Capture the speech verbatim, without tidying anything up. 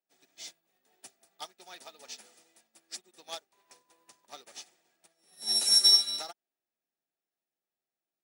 আমি তোমায় ভালোবাসি না, শুধু তোমার ভালোবাসি।